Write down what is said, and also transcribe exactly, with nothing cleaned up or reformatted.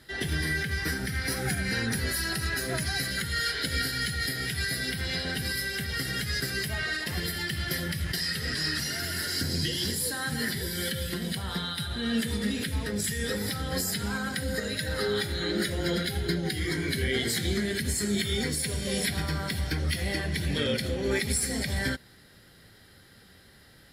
Đi san đường bạn núi giữa pháo sáng với đàn hồng như người chiến sĩ sông pha hẹn mở đôi xe.